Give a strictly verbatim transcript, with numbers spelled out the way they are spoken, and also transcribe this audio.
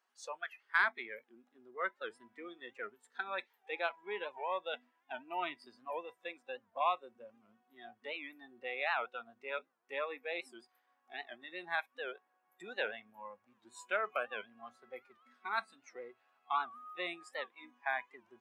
so much happier in, in the workplace and doing their job. It's kind of like they got rid of all the annoyances and all the things that bothered them, you know, day in and day out on a da- daily basis, and, and they didn't have to do that anymore, or be disturbed by that anymore, so they could concentrate on things that impacted the